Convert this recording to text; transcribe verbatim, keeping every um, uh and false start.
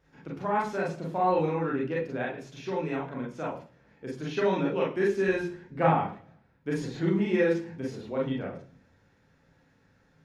The process to follow in order to get to that is to show them the outcome itself. It's to show them that, look, this is God. This is who he is. This is what he does.